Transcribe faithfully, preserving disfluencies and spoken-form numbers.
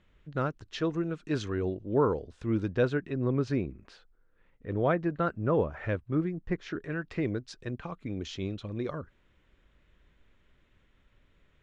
not the children of Israel whirl through the desert in limousines? And why did not Noah have moving picture entertainments and talking machines on the ark?